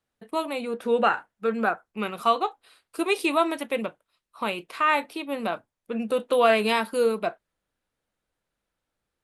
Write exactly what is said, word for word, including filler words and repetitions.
พวกในยูทูบอะเป็นแบบเหมือนเขาก็คือไม่คิดว่ามันจะเป็นแบบหอยทากที่เป็นแบบเป็นตัวๆอะไรเงี้ยคือแบบ